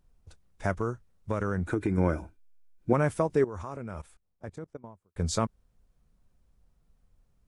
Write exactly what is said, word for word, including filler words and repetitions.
pepper, butter and cooking oil. When I felt they were hot enough, I took them off for consumption.